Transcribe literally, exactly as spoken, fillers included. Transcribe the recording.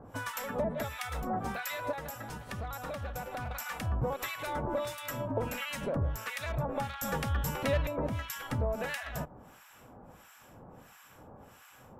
उन्नीस dealer number तेईस चौदह